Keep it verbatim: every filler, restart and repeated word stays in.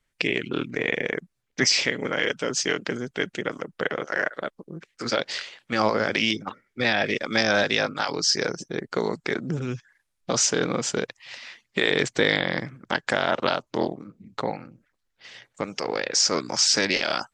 que el de en una habitación que se esté tirando pedos agarrado. Tú sabes, me ahogaría, me daría, me daría náuseas, eh, como que no sé, no sé, que esté a cada rato con, con todo eso, no sería.